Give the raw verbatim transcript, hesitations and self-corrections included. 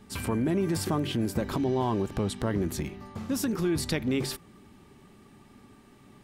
for many dysfunctions that come along with post-pregnancy. This includes techniques